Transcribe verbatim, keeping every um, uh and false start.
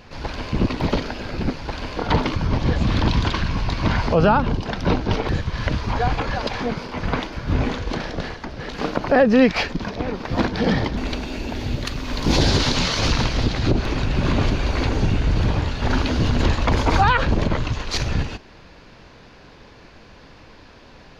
Cosa? Edric!